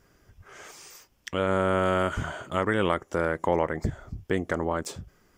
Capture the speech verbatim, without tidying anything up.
Uh, I really like the coloring, pink and white.